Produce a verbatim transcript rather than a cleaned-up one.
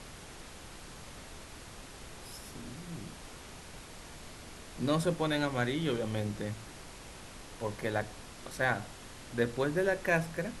No se pone en amarillo, obviamente, porque la, o sea, después de la cáscara